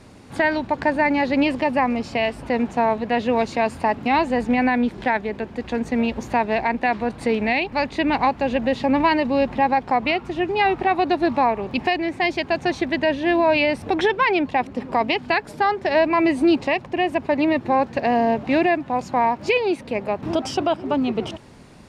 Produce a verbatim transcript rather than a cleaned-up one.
W celu pokazania, że nie zgadzamy się z tym, co wydarzyło się ostatnio, ze zmianami w prawie dotyczącymi ustawy antyaborcyjnej, walczymy o to, żeby szanowane były prawa kobiet, żeby miały prawo do wyboru. I w pewnym sensie to, co się wydarzyło, jest pogrzebaniem praw tych kobiet, tak? Stąd e, mamy znicze, które zapalimy pod e, biurem posła Zielińskiego. To trzeba chyba nie być